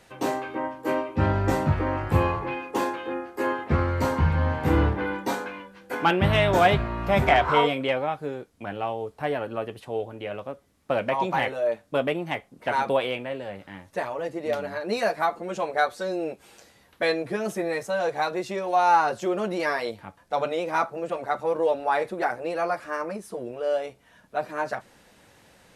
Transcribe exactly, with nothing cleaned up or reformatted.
มันไม่ใช่ไว้แค่แกะเพลงอย่างเดียวก็คือเหมือนเราถ้าอยากเราจะไปโชว์คนเดียวเราก็เปิดแบ็คกิ้งแท็กเลยเปิดแบ็คกิ้งแท็กจากตัวเองได้เลยอ่าแจ๋วเลยทีเดียวนะฮะนี่แหละครับคุณผู้ชมครับซึ่งเป็นเครื่องซินเทไนเซอร์ครับที่ชื่อว่า Juno ดี ไอ ครับแต่วันนี้ครับคุณผู้ชมครับเขารวมไว้ทุกอย่างที่นี่แล้วราคาไม่สูงเลยราคาจาก